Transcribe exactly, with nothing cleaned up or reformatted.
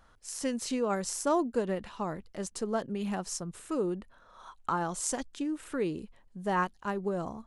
Since you are so good at heart as to let me have some food, I'll set you free, that I will."